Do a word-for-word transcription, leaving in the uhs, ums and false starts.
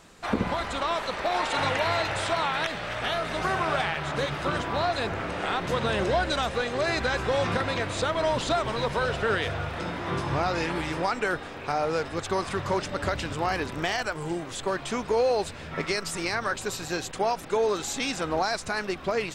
Puts it off the post on the wide side as the River Rats take first blood and up with a one to nothing lead. That goal coming at seven oh seven of the first period. Well, you wonder uh, what's going through Coach McCutcheon's mind is Madam, who scored two goals against the Amerks. This is his twelfth goal of the season. The last time they played, he